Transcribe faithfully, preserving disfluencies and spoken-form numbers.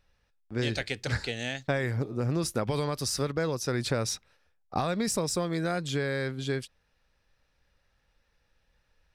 Vieš, nie také trpké, nie? Hej, hnusné. Potom ma to svrbelo celý čas. Ale myslel som ináč, že, že